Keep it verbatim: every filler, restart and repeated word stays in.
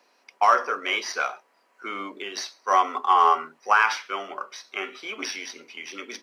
Arthur Mesa, who is from um, Flash Filmworks, and he was using Fusion. It was